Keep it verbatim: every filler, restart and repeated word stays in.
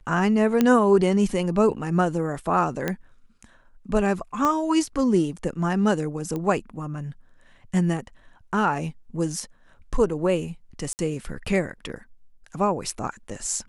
I never knowed anything about my mother or father, but I've always believed that my mother was a white woman, and that I was put away to save her character. I've always thought this.